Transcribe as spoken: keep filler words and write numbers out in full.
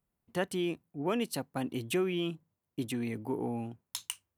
tati woni cappanɗe jowi e joweego'o.